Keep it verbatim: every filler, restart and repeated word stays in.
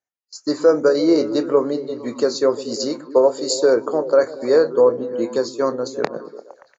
Stéphane Bailly est diplômé d'éducation physique, professeur contractuel dans l'Éducation nationale.